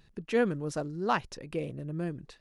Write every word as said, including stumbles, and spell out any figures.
but German was alight again in a moment.